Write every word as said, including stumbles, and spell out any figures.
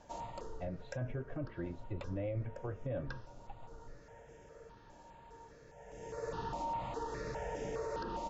and Center Countries is named for him.